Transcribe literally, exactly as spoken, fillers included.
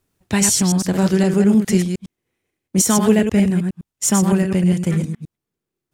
patience, d'avoir de la volonté. Mais ça en vaut la peine, ça en vaut la peine, Nathalie.